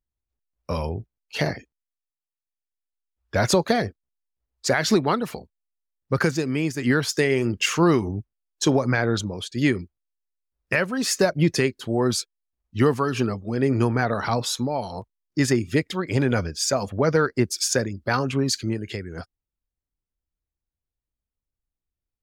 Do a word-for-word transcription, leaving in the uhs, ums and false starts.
okay. That's okay. It's actually wonderful because it means that you're staying true to what matters most to you. Every step you take towards your version of winning, no matter how small, is a victory in and of itself, whether it's setting boundaries, communicating